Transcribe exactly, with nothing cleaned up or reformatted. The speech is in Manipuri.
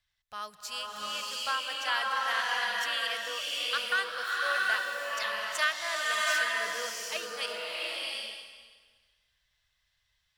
ꯄꯥꯎꯆꯦꯒꯤ ꯅꯨꯄꯥꯃꯆꯥꯗꯨꯅ ꯆꯦ ꯑꯗꯨ ꯑꯍꯥꯟꯕ ꯐ꯭ꯂꯣꯔꯗ ꯆꯞ ꯆꯥꯅ ꯂꯪꯁꯤꯟꯕꯗꯨ ꯑꯩ ꯉꯛꯏ꯫